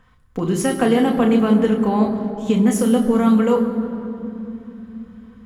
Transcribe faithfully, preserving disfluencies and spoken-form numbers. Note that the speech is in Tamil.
புதுசா கல்யாணம் பண்ணி வந்திருக்கோம், என்ன சொல்ல போறாங்களோ?